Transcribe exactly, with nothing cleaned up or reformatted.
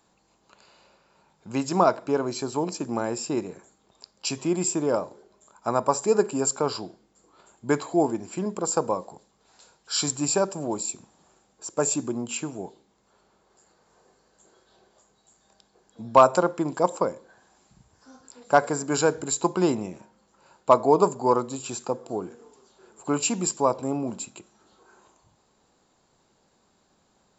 ведьмак первый сезон седьмая серия. четыре сериал. А напоследок я скажу. Бетховен фильм про собаку. шестьдесят восемь. Спасибо, ничего. Баттерпин кафе. Как избежать преступления. Погода в городе Чистополе. Включи бесплатные мультики.